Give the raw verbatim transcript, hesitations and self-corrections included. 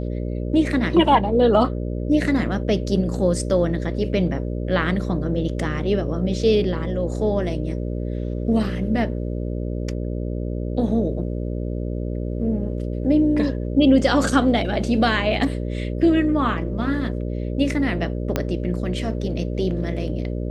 นี่ขนาดขนาดนั้นเลยเหรอนี่ขนาดว่าไปกินโคสโตนนะคะที่เป็นแบบร้านของอเมริกาที่แบบว่าไม่ใช่ร้านโลคอลอะไรเงี้ยหวานแบบโอ้โหไม่ไม่รู้จะเอาคำไหนมาอธิบายอ่ะคือมันหวานมากนี่ขนาดแบบปกติเป็นคนชอบกินไอติมอะไรเงี้ย